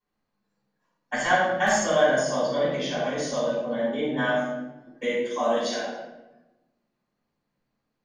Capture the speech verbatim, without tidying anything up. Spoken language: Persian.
قطر قصد دارد از سازمان کشورهای صادرکننده نفت به خارج شود.